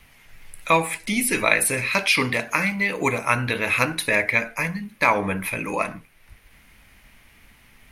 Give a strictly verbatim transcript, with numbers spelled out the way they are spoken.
Auf diese Weise hat schon der eine oder andere Handwerker einen Daumen verloren.